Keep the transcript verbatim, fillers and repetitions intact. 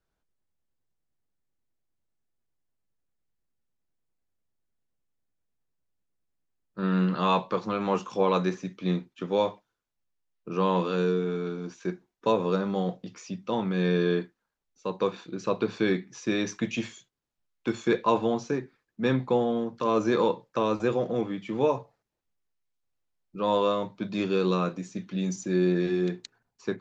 Hmm, ah, personnellement, je crois à la discipline, tu vois. Genre, euh, c'est pas vraiment excitant, mais ça te, ça te fait, c'est ce que tu f- te fait avancer, même quand tu as zéro, t'as zéro envie, tu vois. Genre, on peut dire la discipline, c'est, c'est